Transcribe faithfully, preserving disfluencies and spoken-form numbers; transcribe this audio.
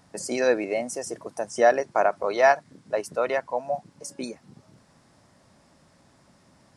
han ofrecido evidencias circunstanciales para apoyar la historia como espía.